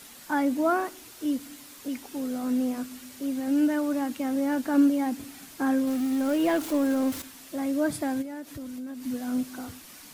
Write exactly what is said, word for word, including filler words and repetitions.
aigua i, i colònia. I vam veure que havia canviat l'olor i el color. L'aigua s'havia tornat blanca.